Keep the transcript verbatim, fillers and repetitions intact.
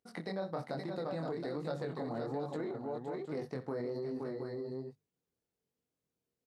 que tengas bastantito tiempo y te gusta hacer como el road trip, este pues, pues